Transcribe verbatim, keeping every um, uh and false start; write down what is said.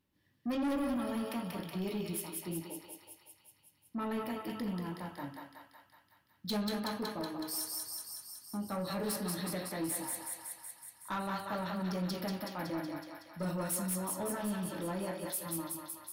Menyuruh malaikat berdiri di sampingku. Malaikat itu mengatakan, "Jangan takut Paulus, engkau harus menghadap Kaisar. Allah telah menjanjikan kepadamu bahwa semua orang yang berlayar bersamamu